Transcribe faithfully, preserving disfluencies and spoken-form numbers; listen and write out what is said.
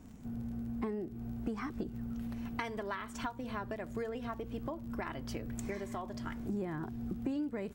and be happy. And the last healthy habit of really happy people, gratitude. Hear this all the time. Yeah, being grateful.